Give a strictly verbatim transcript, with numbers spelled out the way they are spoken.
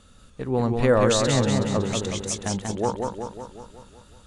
It will impair our standing in other states and the world.